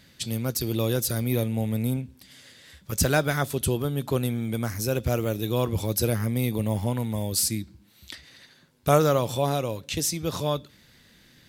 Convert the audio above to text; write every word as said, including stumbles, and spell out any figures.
نعمت ولایت امیرالمومنین و طلب عفو و توبه میکنیم به محضر پروردگار به خاطر همه گناهان و معاصی. برادرها خواهرها، کسی بخواد